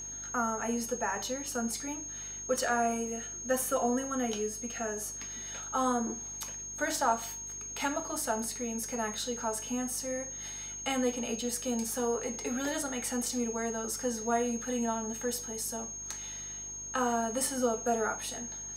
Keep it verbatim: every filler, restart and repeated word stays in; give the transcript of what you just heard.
Um, I use the Badger sunscreen, which I, that's the only one I use because, um, first off, chemical sunscreens can actually cause cancer and they can age your skin, so it, it really doesn't make sense to me to wear those because why are you putting it on in the first place? So uh, this is a better option.